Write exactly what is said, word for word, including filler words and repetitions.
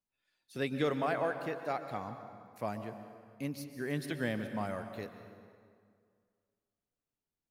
So they can go to my art kit dot com, find you. In, your Instagram is myartkit.